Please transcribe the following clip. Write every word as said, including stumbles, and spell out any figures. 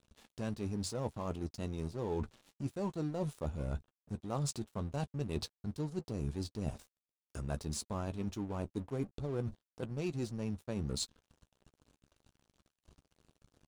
Dante himself hardly ten years old, he felt a love for her that lasted from that minute until the day of his death, and that inspired him to write the great poem that made his name famous.